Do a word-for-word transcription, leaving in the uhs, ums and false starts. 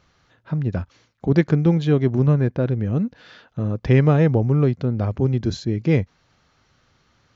합니다. 고대 근동 지역의 문헌에 따르면 어, 대마에 머물러 있던 나보니두스에게